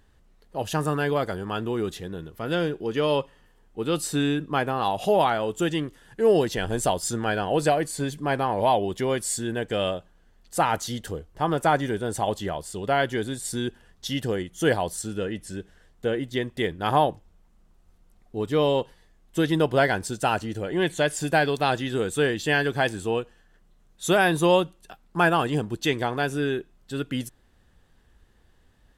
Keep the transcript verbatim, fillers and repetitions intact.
哦，向上那一块感觉蛮多有钱人的，反正我就我就吃麦当劳。后来我最近，因为我以前很少吃麦当劳，我只要一吃麦当劳的话，我就会吃那个炸鸡腿。他们的炸鸡腿真的超级好吃，我大概觉得是吃鸡腿最好吃的一支的一间店。然后我就最近都不太敢吃炸鸡腿，因为实在吃太多炸鸡腿，所以现在就开始说，虽然说麦当劳已经很不健康，但是就是逼